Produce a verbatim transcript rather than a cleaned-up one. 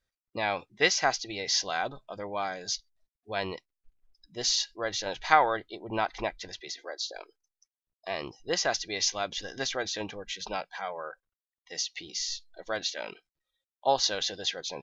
Now, this has to be a slab, otherwise, when this redstone is powered, it would not connect to this piece of redstone. And this has to be a slab so that this redstone torch does not power this piece of redstone. Also, so this redstone